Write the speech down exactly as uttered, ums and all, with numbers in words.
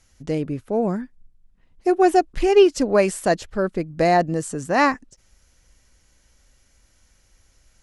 day before. It was a pity to waste such perfect badness as that.